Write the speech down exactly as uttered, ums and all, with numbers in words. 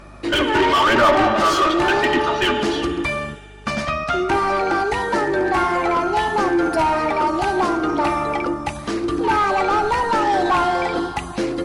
En primavera abundan las precipitaciones.